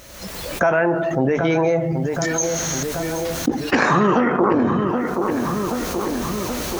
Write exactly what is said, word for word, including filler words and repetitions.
current देखेंगे देखेंगे देखेंगे